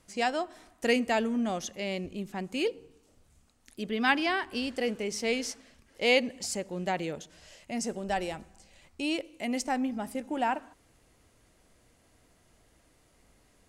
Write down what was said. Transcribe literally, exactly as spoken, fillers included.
treinta alumnos en infantil y primaria y treinta y seis en secundarios, en secundaria. Y en esta misma circular